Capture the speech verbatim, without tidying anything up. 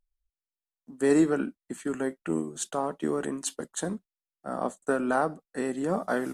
Very well. If you like to start your inspection uh, of the lab area, I will